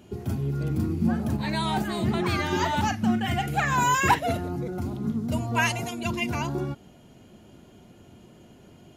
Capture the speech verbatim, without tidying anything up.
ไอ้น้องสู้เขาดีนะตูนไหนแล้วค่ะตุ้งปะนี่ต้องยกให้เขา